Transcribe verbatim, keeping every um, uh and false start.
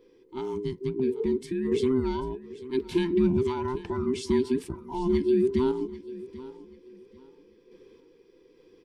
Uh, that, that we've been two years in a row and can't do it without our partners. Thank you for all that you've done.